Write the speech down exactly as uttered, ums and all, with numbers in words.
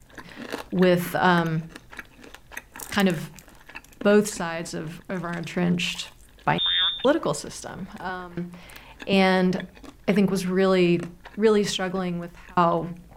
with um, kind of both sides of, of our entrenched political system. Um, and I think was really, really struggling with how